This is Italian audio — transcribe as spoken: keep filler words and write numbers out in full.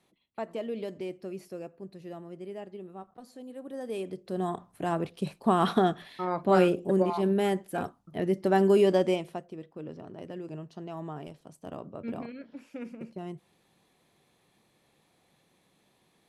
Infatti a lui gli ho detto, visto che appunto ci dovevamo vedere tardi, lui mi fa, posso venire pure da te? Io ho detto no, fra, perché qua No, qua non poi si undici e può. mezza, e ho detto vengo io da te, infatti per quello siamo andati da lui, che non ci andiamo mai a fare sta roba, però Mhm. effettivamente